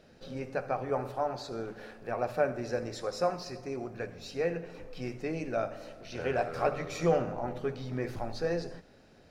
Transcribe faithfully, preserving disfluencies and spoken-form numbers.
qui est apparu en France euh, vers la fin des années soixante, c'était Au-delà du ciel, qui était la, je dirais, la traduction entre guillemets française